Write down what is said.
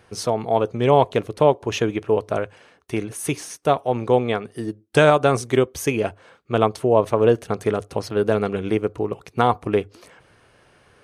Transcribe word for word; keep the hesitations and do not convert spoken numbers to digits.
som av ett mirakel får tag på tjugo plåtar till sista omgången i dödens grupp C mellan två av favoriterna till att ta sig vidare, nämligen Liverpool och Napoli.